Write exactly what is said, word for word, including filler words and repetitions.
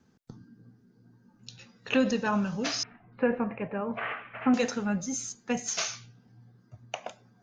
Clos de Barmerousse, soixante-quatorze, cent quatre-vingt-dix Passy